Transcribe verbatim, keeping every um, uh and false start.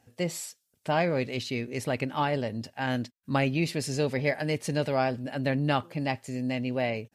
this thyroid issue is like an island and my uterus is over here and it's another island and they're not connected in any way.